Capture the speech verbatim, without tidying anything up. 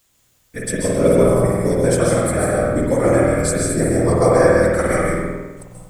Etxeko telefono finko desagertzeak Pikorraren existentzia mugagabea ekarri du.